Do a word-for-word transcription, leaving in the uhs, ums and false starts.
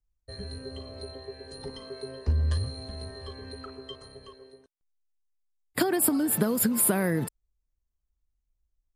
Coda salutes those who served.